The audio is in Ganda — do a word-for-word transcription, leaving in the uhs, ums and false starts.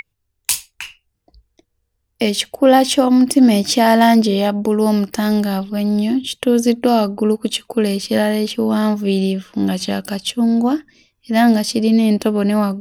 Ekikula ky'omutima ekya langi eya bbulu omutangaavu ennyo kituuziddwa waggulu ku kikula ekirala ekiwanvuyirivu nga kya kacungwa era nga kirina entobo ne waggulu.